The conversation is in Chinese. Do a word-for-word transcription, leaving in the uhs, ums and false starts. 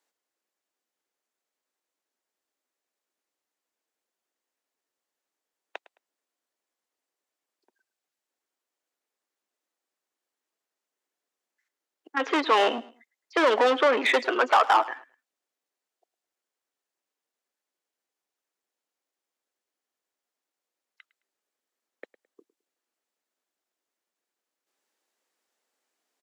那这种这种工作你是怎么找到的？